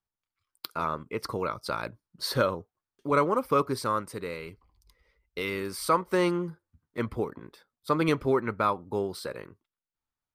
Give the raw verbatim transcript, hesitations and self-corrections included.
Um, it's cold outside. So what I want to focus on today is something important, something important about goal setting.